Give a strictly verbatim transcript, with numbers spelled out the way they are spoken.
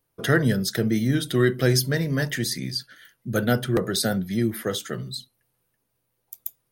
Quaternions can be used to replace many matrices, but not to represent view frustrums.